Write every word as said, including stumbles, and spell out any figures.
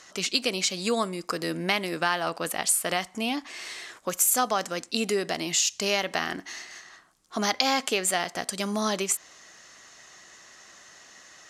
és igenis egy jól működő, menő vállalkozást szeretnél, hogy szabad vagy időben és térben, ha már elképzelted, hogy a Maldiv